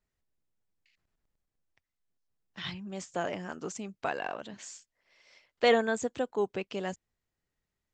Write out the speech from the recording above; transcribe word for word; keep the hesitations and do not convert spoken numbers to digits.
Ay, me está dejando sin palabras. Pero no se preocupe que las